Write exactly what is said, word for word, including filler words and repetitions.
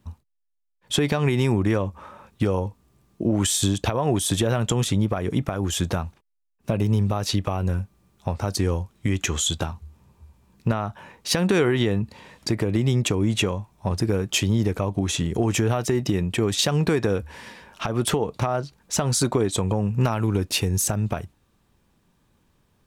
所以刚零零五六有五十，台湾五十加上中型一百有一百五十档，那零零八七八呢？哦，它只有约九十档。那相对而言，这个零零九一九哦，这个群益的高股息，我觉得它这一点就相对的还不错。它上市柜总共纳入了前三百，